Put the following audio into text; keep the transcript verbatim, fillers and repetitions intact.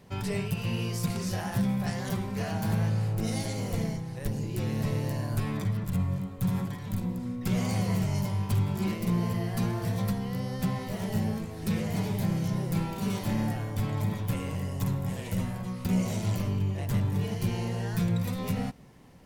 days, 'cause I found God. Yeah, yeah, yeah, yeah, yeah, yeah, yeah, yeah, yeah.